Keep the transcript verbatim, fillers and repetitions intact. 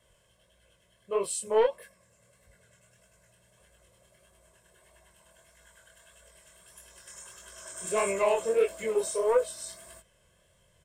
little smoke. He's on an alternate fuel source.